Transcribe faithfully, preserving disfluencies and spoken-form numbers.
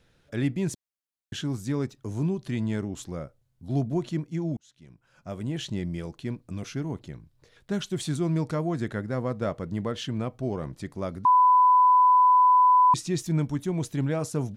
Лебинский решил сделать внутреннее русло глубоким и узким, а внешнее мелким, но широким. Так что в сезон мелководья, когда вода под небольшим напором текла к естественным путем устремлялся в